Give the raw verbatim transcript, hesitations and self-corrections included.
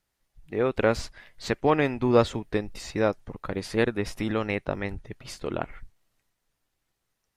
De otras, se pone en duda su autenticidad por carecer de estilo netamente epistolar.